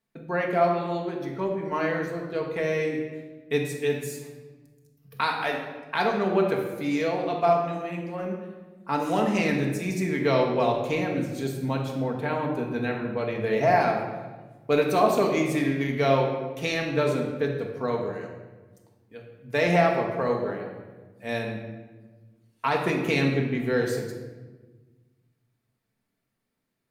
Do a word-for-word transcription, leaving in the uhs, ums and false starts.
break out a little bit. Jakobi Meyers looked okay. It's it's I, I I don't know what to feel about New England. On one hand, it's easy to go, well, Cam is just much more talented than everybody they have. But it's also easy to go, Cam doesn't fit the program. They have a program. And I think Cam could be very successful.